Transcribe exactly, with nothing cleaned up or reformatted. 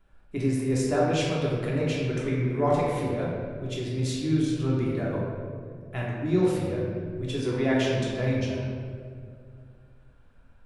It is the establishment of a connection between neurotic fear, which is misused libido, and real fear, which is a reaction to danger.